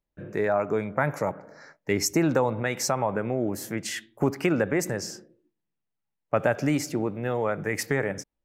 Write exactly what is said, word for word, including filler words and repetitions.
they are going bankrupt, they still don't make some of the moves which could kill the business, but at least you would know the experience.